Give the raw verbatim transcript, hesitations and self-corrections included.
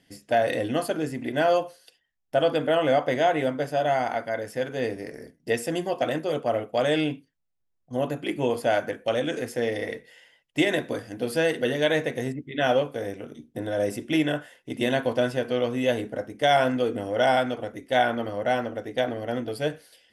Está, el no ser disciplinado, tarde o temprano le va a pegar y va a empezar a, a carecer de, de, de ese mismo talento para el cual él, ¿cómo te explico? O sea, del cual él se tiene, pues. Entonces va a llegar este que es disciplinado, que lo- tiene la disciplina y tiene la constancia todos los días y practicando y mejorando, practicando, mejorando, practicando, mejorando. Entonces